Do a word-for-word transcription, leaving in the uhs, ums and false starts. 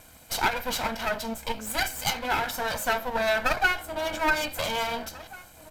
artificial intelligence exists, and there are some self-aware robots and androids, and